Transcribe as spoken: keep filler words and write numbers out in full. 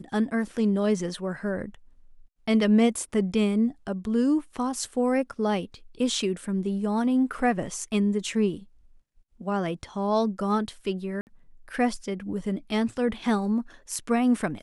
unearthly noises were heard, and amidst the din, a blue phosphoric light issued from the yawning crevice in the tree, while a tall, gaunt figure, crested with an antlered helm, sprang from it.